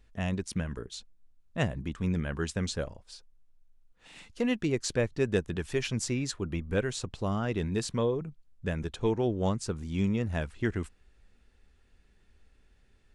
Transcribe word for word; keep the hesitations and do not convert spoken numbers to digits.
and its members, and between the members themselves. Can it be expected that the deficiencies would be better supplied in this mode than the total wants of the Union have heretofore